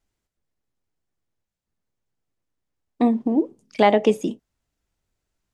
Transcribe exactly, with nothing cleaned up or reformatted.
Ujú, claro que sí.